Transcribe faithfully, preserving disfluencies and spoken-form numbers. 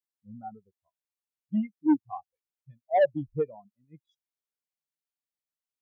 no matter the cost. These three topics can all be hit on in extreme